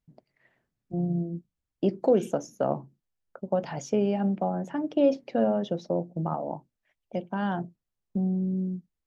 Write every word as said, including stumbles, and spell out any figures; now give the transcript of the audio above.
음, 잊고 있었어. 그거 다시 한번 상기시켜줘서 고마워. 내가, 음,